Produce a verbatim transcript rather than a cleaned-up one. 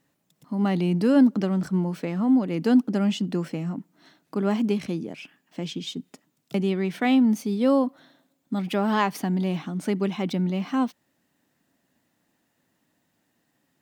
هما لي دو نقدرو نخمو فيهم و لي دو نقدرو نشدو فيهم، كل واحد يخير فاش يشد. هادي ريفريم نسيو نرجعوها عفسة مليحة، نصيبو الحاجة مليحة